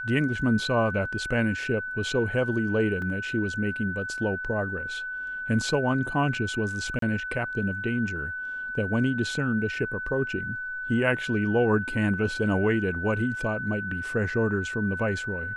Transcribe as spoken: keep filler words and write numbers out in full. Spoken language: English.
The Englishman saw that the Spanish ship was so heavily laden that she was making but slow progress, and so unconscious was the Spanish captain of danger that when he discerned a ship approaching, he actually lowered canvas and awaited what he thought might be fresh orders from the viceroy.